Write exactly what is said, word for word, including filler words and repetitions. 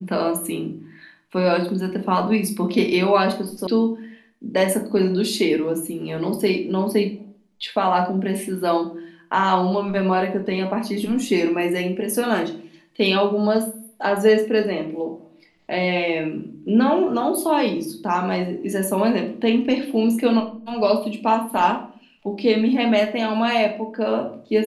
Então, assim, foi ótimo você ter falado isso, porque eu acho que eu sou muito dessa coisa do cheiro, assim, eu não sei, não sei te falar com precisão, ah, uma memória que eu tenho a partir de um cheiro, mas é impressionante. Tem algumas, às vezes, por exemplo, é, não, não só isso, tá? Mas isso é só um exemplo. Tem perfumes que eu não, não gosto de passar, porque me remetem a uma época que,